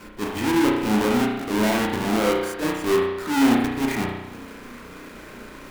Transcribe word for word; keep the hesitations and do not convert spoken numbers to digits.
The Junior Kingdom belonged to the more extensive Ku unification.